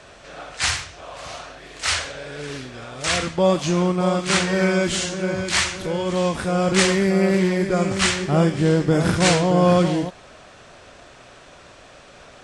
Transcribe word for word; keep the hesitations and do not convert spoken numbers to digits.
با جونم عشق تو رو خریدم اگه بخوای